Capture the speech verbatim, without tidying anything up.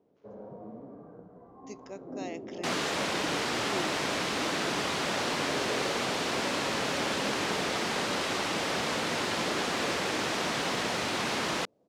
Ты какая красивая.